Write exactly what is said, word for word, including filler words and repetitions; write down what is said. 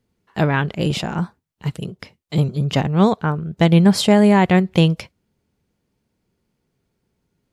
around Asia, I think, in, in general. Um, but in Australia, I don't think